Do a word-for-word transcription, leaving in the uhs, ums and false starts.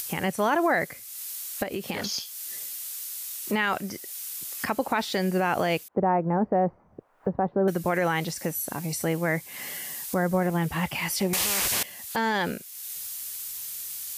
can. It's a lot of work, but you can. Yes. Now, a couple questions about like the diagnosis, especially with the borderline, just because obviously we're we're a borderline podcast over here. Um,